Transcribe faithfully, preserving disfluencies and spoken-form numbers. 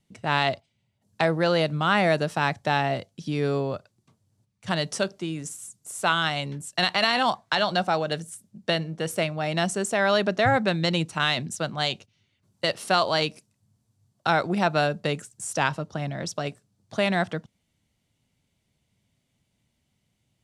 that I really admire the fact that you kind of took these signs, and and I don't I don't know if I would have been the same way necessarily, but there have been many times when like it felt like uh, we have a big staff of planners, like planner after